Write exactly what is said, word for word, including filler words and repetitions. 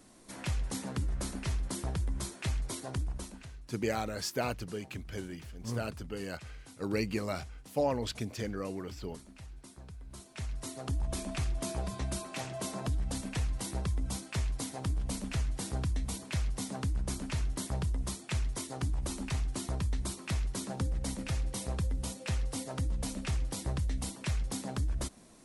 to be able to start to be competitive and start to be a, a regular finals contender, I would have thought.